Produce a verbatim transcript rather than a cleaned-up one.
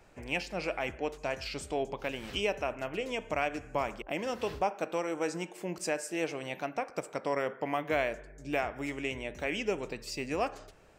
Конечно же, iPod Touch шестого поколения. И это обновление правит баги. А именно тот баг, который возник в функции отслеживания контактов, которая помогает для выявления ковида, вот эти все дела.